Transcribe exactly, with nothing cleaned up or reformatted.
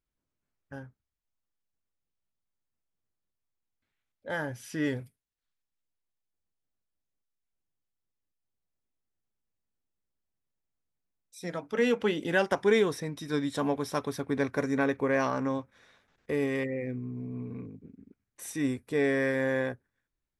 Eh, eh, sì. Sì, no, pure io poi in realtà pure io ho sentito, diciamo, questa cosa qui del cardinale coreano. Ehm, sì, che